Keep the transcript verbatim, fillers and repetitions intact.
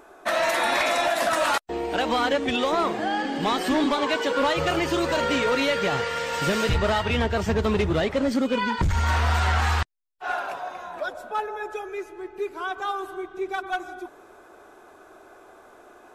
अरे वारे पिल्लो, मासूम बन के चतुराई करनी शुरू कर दी। और ये क्या, जब मेरी बराबरी ना कर सके तो मेरी बुराई करनी शुरू कर दी। बचपन में जो मिस मिट्टी खाता उस मिट्टी का कर्ज चुका।